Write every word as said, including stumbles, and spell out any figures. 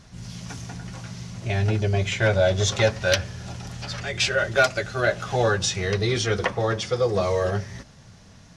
Yeah, I need to make sure that I just get the, let's make sure I got the correct cords here. These are the cords for the lower.